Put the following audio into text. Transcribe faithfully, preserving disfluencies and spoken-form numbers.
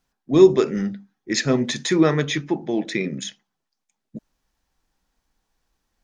Wilburton is home to two amateur football teams.